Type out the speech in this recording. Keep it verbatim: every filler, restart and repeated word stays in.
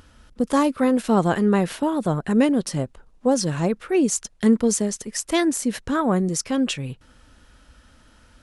But thy grandfather and my father, Amenhotep, was a high priest and possessed extensive power in this country.